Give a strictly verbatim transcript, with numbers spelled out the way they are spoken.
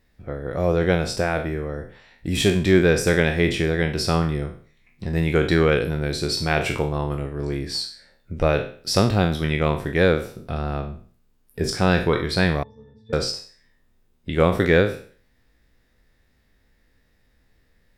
or, oh, they're going to stab you, or you shouldn't do this. They're going to hate you. They're going to disown you. And then you go do it. And then there's this magical moment of release. But sometimes when you go and forgive, um, it's kind of like what you're saying, Rob. Just, you go and forgive.